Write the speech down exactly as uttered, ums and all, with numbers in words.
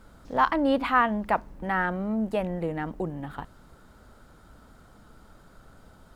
แล้วอันนี้ทานกับน้ำเย็นหรือน้ำอุ่นนะคะ